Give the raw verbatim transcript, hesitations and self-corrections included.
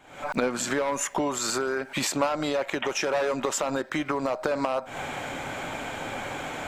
w związku z pismami, jakie docierają do sanepidu na temat